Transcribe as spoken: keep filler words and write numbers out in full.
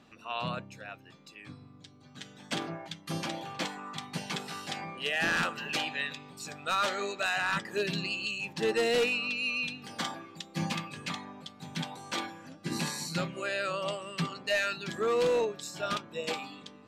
I'm hard traveling too. Yeah, I'm leaving tomorrow, but I could leave today. Somewhere on down the road someday.